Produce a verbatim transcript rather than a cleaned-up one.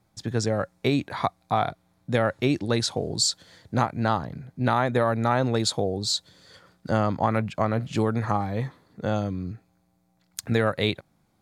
It's because there are eight uh, there are eight lace holes, not nine. Nine there are nine lace holes um, on a on a Jordan high. Um, there are eight